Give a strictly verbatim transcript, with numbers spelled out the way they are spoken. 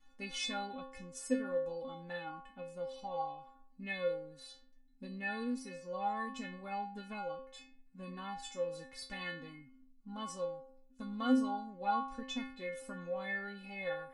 They show a considerable amount of the haw. Nose. The nose is large and well developed, the nostrils expanding. Muzzle. The muzzle well protected from wiry hair.